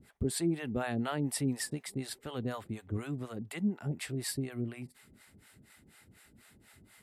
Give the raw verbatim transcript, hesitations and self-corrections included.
preceded by a nineteen sixties Philadelphia groove that didn't actually see a release.